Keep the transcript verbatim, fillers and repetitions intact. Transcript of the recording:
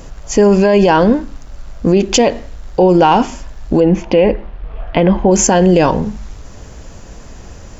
Sylvia Young, Richard Olaf Winstedt, and Hossan Leong.